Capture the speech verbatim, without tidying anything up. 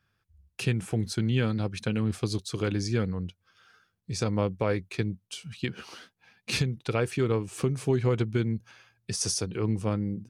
Kind funktionieren, habe ich dann irgendwie versucht zu realisieren. Und ich sag mal, bei Kind, Kind drei, vier oder fünf, wo ich heute bin, ist das dann irgendwann